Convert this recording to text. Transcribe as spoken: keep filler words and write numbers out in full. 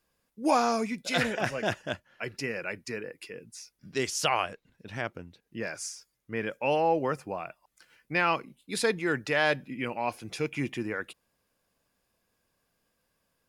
whoa, you did it. I was like, I did. I did it, kids. They saw it. It happened. Yes. Made it all worthwhile. Now, you said your dad, you know, often took you to the arcade.